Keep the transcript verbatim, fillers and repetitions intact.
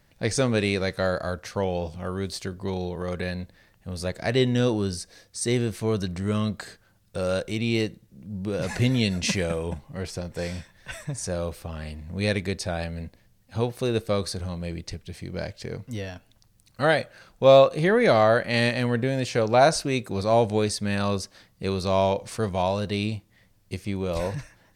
Like somebody, like our, our troll, our Rootster Ghoul wrote in and was like, I didn't know it was Save It for the Drunk uh, Idiot Opinion Show or something. So fine. We had a good time, and hopefully the folks at home maybe tipped a few back too. Yeah. All right. Well, here we are, and, and we're doing the show. Last week was all voicemails. It was all frivolity, if you will.